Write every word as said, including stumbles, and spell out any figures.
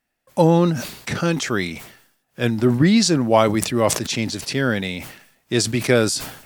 own country. And the reason why we threw off the chains of tyranny is because